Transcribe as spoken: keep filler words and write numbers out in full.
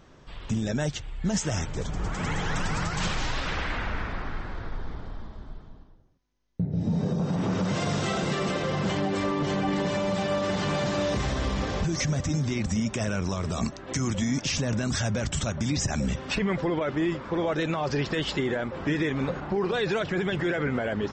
Dinlemek məsləhətdir. Hükümetin verdiği kararlardan, gördüğü işlerden haber tutabilirsen mi? Kimin pulu var? Bir pulu var deyil, nazirlikdə işləyirəm. Bir deyil, burada icra hakimiyyəti mən görə bilmərəm.